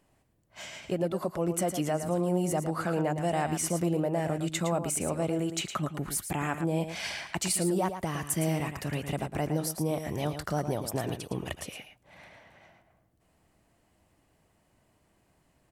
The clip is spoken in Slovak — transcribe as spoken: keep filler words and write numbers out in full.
Jednoducho policajti zazvonili, zabúchali na dvere a vyslovili mená rodičov, aby si overili, či klopú správne a či som ja tá dcéra, ktorej treba prednostne a neodkladne oznámiť úmrtie.